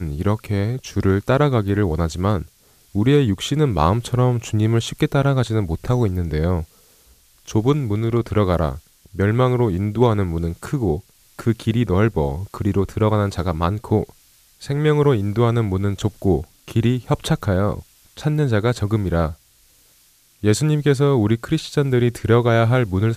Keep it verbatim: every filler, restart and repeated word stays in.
이렇게 주를 따라가기를 원하지만 우리의 육신은 마음처럼 주님을 쉽게 따라가지는 못하고 있는데요. 좁은 문으로 들어가라. 멸망으로 인도하는 문은 크고 그 길이 넓어 그리로 들어가는 자가 많고 생명으로 인도하는 문은 좁고 길이 협착하여 찾는 자가 적음이라. 예수님께서 우리 크리스찬들이 들어가야 할 문을